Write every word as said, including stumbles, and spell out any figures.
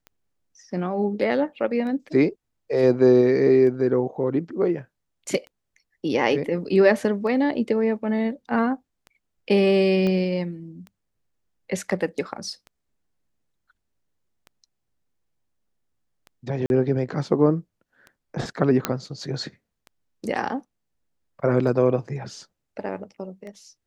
Si no, googleala rápidamente. Sí, es de, eh, de los Juegos Olímpicos ya. Sí. Y ahí Sí. te, y voy a ser buena y te voy a poner a eh, Scarlett Johansson. Ya, yo creo que me caso con Scarlett Johansson, sí o sí. Ya, Para verla todos los días. para verlo todos los días.